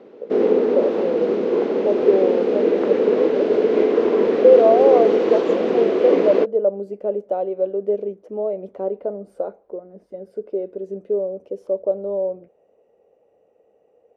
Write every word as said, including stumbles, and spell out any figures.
Però mi piace molto a livello della musicalità, a livello del ritmo e mi caricano un sacco, nel senso che per esempio, che so, quando